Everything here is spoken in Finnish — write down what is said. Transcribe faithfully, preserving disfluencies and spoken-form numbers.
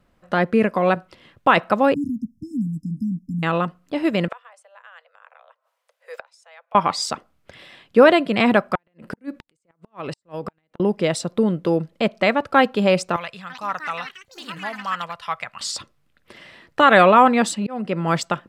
tai Pirkolle, paikka voi ja hyvin vähäisellä äänimäärällä, hyvässä ja pahassa. Joidenkin ehdokkaiden kryptisiä vaalisloganeita lukiessa tuntuu, etteivät kaikki heistä ole ihan kartalla, mihin hommaan ovat hakemassa. Tarjolla on jos jonkinmoista